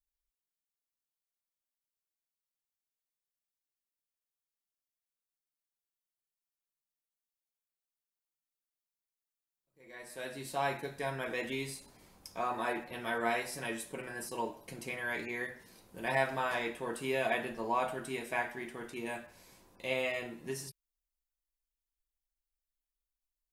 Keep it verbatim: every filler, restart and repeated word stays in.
So as you saw, I cooked down my veggies um, I, and my rice, and I just put them in this little container right here. Then I have my tortilla. I did the La Tortilla factory tortilla, and this is